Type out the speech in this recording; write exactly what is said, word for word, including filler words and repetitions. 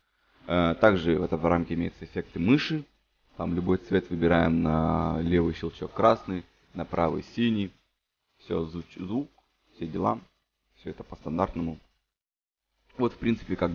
Также в этой рамке имеются эффекты мыши. Там любой цвет выбираем, на левый щелчок красный, на правый синий. Все, звук, все дела. Все это по стандартному. Вот в принципе как